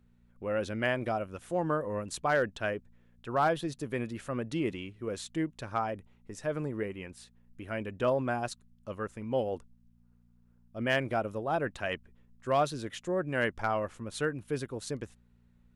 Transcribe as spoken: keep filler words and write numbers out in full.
whereas a man-god of the former or inspired type derives his divinity from a deity who has stooped to hide his heavenly radiance behind a dull mask of earthly mold. A man-god of the latter type draws his extraordinary power from a certain physical sympathy